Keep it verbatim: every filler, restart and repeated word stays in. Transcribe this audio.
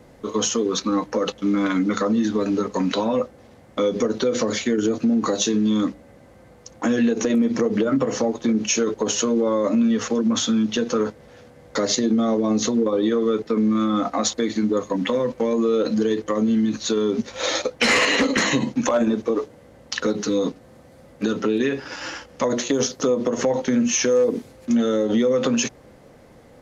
Kosovës në raport me mekanizmat ndërkombëtar. Për të faktikisht gjithmonë ka qenë një le të themi problem për faktin që Kosova në një formë ose në tjetër ka qenë më avancuar jo vetëm në aspektin ndërkombëtar, po edhe drejt pranimit falni për këtë ndërprerje. Faktikisht për faktin që jo vetëm që